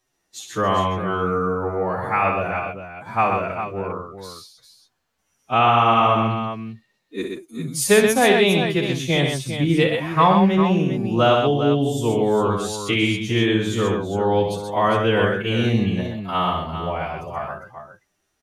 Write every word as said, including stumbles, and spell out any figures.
stronger, or how that how that works. Um, it, since I didn't get the chance to beat it, how many levels or stages or worlds are there in um, Wild Heart?